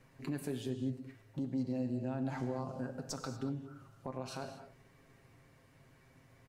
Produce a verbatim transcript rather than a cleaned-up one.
نفس جديد لبلادنا نحو التقدم والرخاء.